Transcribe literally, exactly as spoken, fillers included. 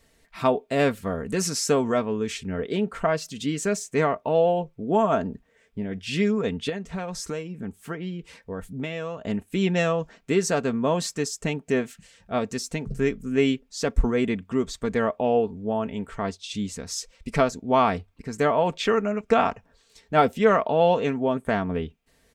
However, this is so revolutionary. In Christ Jesus, they are all one. You know, Jew and Gentile, slave and free, or male and female. These are the most distinctive, uh, distinctively separated groups, but they're all one in Christ Jesus. Because why? Because they're all children of God. Now, if you're all in one family,